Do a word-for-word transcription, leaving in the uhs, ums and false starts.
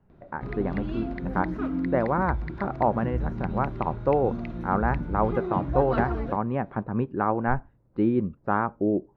อาจจะยังไม่ขึ้นนะครับแต่ว่าถ้าออกมาในลักษณะว่าตอบโต้เอาละเราจะตอบโต้นะตอนนี้พันธมิตรเรานะจีนซาอุ